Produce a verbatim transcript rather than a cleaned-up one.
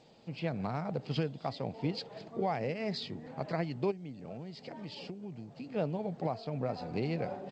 Não tinha nada, professor de educação física, o Aécio, atrás de dois milhões, que absurdo, que enganou a população brasileira.